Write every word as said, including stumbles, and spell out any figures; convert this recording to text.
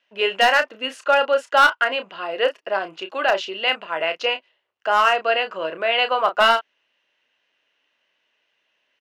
गिरदारांत विसकळ बसका आनी भायरच रांदचीकूड आशिल्लें भाड्याचें काय बरें घर मेळ्ळें गो म्हाका.